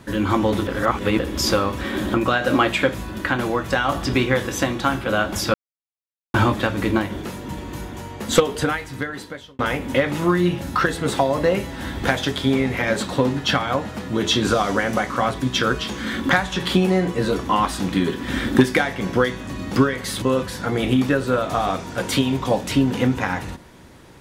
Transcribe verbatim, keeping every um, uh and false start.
and humbled a bit off of it. So I'm glad that my trip kind of worked out to be here at the same time for that. So I hope to have a good night. So tonight's a very special night. Every Christmas holiday, Pastor Keenan has Clothe the Child, which is uh, ran by Crosby Church. Pastor Keenan is an awesome dude. This guy can break bricks, books. I mean, he does a, a, a team called Team Impact.